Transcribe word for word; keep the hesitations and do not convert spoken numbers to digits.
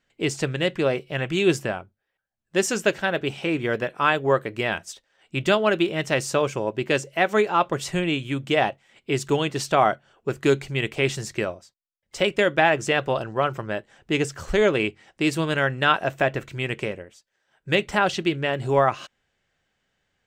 is to manipulate and abuse them. This is the kind of behavior that I work against. You don't want to be antisocial because every opportunity you get is going to start with good communication skills. Take their bad example and run from it because clearly these women are not effective communicators. M G T O W should be men who are